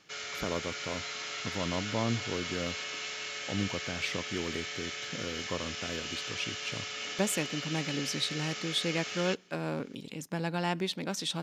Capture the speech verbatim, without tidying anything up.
feladata van abban, hogy a munkatársak jólétét garantálja, biztosítsa. Beszéltünk a megelőzési lehetőségekről, így részben legalábbis, még azt is hadd